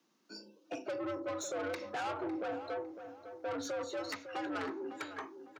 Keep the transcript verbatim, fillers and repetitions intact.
Este grupo solo estaba compuesto por socios germanos.